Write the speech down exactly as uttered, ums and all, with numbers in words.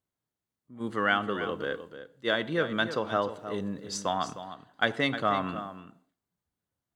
move around a little bit. The idea of mental health in Islam, I think um,